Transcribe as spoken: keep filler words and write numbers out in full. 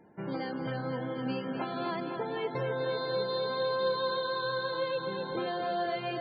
lòng bình an